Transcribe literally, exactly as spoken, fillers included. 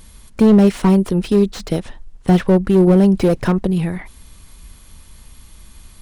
Thee may find some fugitive that will be willing to accompany her.